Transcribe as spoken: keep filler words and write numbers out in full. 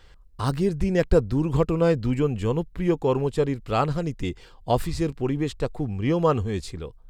আগের দিন একটা দুর্ঘটনায় দু'জন জনপ্রিয় কর্মচারীর প্রাণহানিতে অফিসের পরিবেশটা খুব ম্রিয়মাণ হয়ে ছিল।